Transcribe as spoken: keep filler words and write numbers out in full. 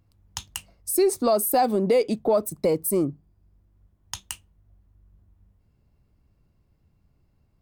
six plus seven dey equal to thirteen.